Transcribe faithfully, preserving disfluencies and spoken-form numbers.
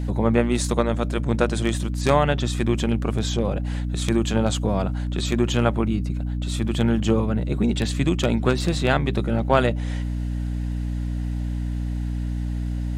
Come abbiamo visto quando abbiamo fatto le puntate sull'istruzione, c'è sfiducia nel professore, c'è sfiducia nella scuola, c'è sfiducia nella politica, c'è sfiducia nel giovane, e quindi c'è sfiducia in qualsiasi ambito nella quale